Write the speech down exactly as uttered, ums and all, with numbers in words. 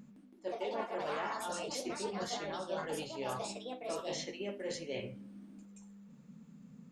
També va treballar a l'Institut Nacional de Televisió, del que seria president.